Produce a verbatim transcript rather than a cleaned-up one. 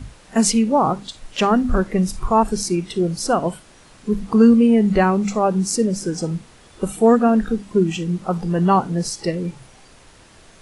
As he walked, John Perkins prophesied to himself, with gloomy and downtrodden cynicism, the foregone conclusion of the monotonous day.